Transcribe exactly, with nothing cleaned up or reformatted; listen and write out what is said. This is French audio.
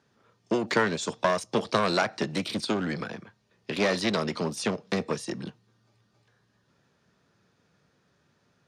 Aucun ne surpasse pourtant l'acte d'écriture lui-même, réalisé dans des conditions impossibles.